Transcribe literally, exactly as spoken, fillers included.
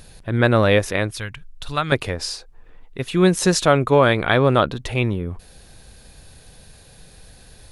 And Menelaus answered, Telemachus, if you insist on going, I will not detain you.